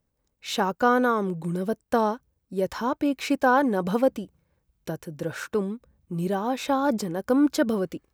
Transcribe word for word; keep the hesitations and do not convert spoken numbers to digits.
शाकानां गुणवत्ता यथापेक्षिता न भवति, तत् द्रष्टुं निराशाजनकं च भवति।